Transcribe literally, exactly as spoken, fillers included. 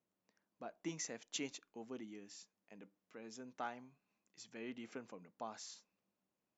But things have changed over the years, and the present time is very different from the past.